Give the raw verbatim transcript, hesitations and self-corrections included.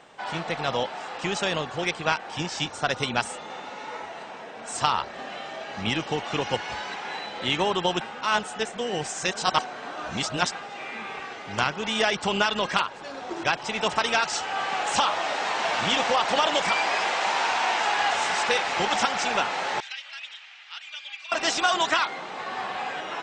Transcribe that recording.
金敵など急所への攻撃は禁止されています。さあミルコ・クロコップ、イゴール・ボブアンツです。どうせちゃだミスなし、殴り合いとなるのか。がっちりとふたりが握手。さあミルコは止まるのか。そしてボブチャンチンはあるいは飲み込まれてしまうのか。